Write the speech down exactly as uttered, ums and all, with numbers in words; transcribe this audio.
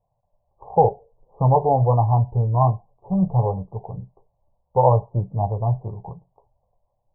خب شما به عنوان همپیمان چه میتوانید بکنید؟ با آسیب ندادن شروع کنید.